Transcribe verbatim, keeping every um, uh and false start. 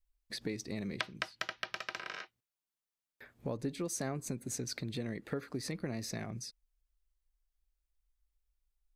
text-based animations. While digital sound synthesis can generate perfectly synchronized sounds,